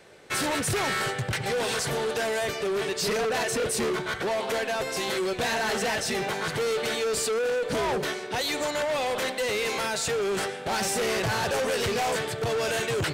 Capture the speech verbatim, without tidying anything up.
To himself. You're a smooth director with a chill attitude. Walk right up to you and bad eyes at you. Cause baby, you're so cool. How you gonna walk a day in my shoes? I said I don't really know, but what I do,